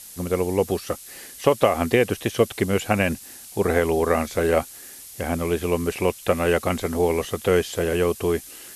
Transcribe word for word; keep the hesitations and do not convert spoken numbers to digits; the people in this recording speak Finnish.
kaksikymmentäluvun lopussa. Sotahan tietysti sotki myös hänen urheiluuransa ja, ja hän oli silloin myös lottana ja kansanhuollossa töissä ja joutui